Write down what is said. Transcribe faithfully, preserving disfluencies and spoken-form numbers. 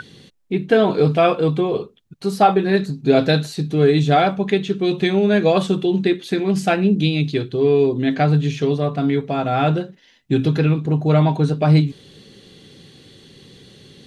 Então, eu tava, eu tô, tu sabe, né? Tu, até tu citou aí já, porque tipo, eu tenho um negócio, eu tô um tempo sem lançar ninguém aqui. Eu tô, minha casa de shows, ela tá meio parada, e eu tô querendo procurar uma coisa pra